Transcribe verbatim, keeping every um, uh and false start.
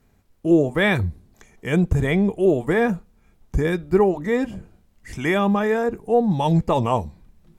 Å V. En treng Å V til droger, sleameier og mangt annet.